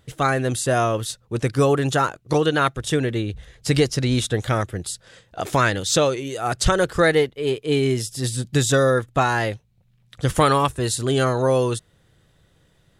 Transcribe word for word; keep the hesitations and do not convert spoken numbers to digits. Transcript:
find themselves with a golden jo- golden opportunity to get to the Eastern Conference uh, Finals. So a ton of credit is des- deserved by the front office, Leon Rose,